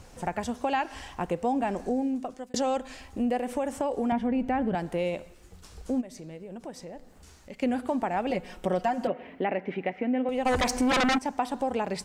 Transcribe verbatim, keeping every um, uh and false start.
fracaso escolar a que pongan un profesor de refuerzo unas horitas durante un mes y medio. No puede ser. Es que no es comparable. Por lo tanto, la rectificación del Gobierno de Castilla-La Mancha pasa por la restitución